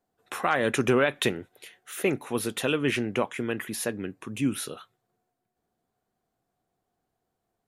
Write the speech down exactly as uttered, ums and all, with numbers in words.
Prior to directing, Fink was a television documentary segment producer.